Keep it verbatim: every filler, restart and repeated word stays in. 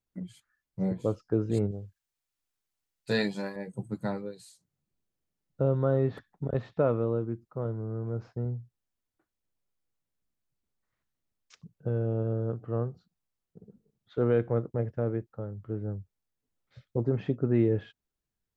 Pois, É pois. quase casino. Sim, já é complicado isso. A mais, mais estável é Bitcoin, mas mesmo assim. eh, pronto. Deixa eu ver como é, como é que está a Bitcoin, por exemplo. Últimos cinco dias.